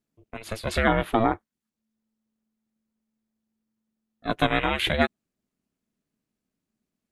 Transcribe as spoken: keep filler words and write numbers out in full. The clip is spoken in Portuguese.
Eu não sei se você já ouviu falar. Eu também não cheguei.